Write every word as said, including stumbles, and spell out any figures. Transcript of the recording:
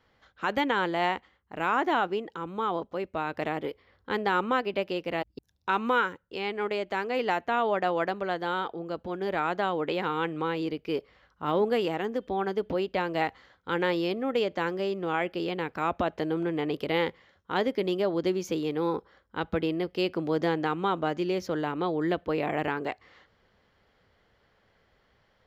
அதனால் ராதாவின் அம்மாவை போய் பார்க்குறாரு. அந்த அம்மா கிட்ட கேட்குறாரு, அம்மா, என்னுடைய தங்கை லதாவோட உடம்புல தான் உங்கள் பொண்ணு ராதாவுடைய ஆன்மா இருக்குது. அவங்க இறந்து போனது போயிட்டாங்க. ஆனால் என்னுடைய தங்கையின் வாழ்க்கையை நான் காப்பாற்றணும்னு நினைக்கிறேன். அதுக்கு நீங்கள் உதவி செய்யணும் அப்படின்னு கேட்கும்போது அந்த அம்மா பதிலே சொல்லாமல் உள்ளே போய் அழறாங்க.